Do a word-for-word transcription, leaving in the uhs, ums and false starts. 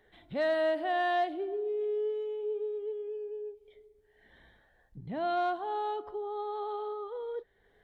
Hey, no.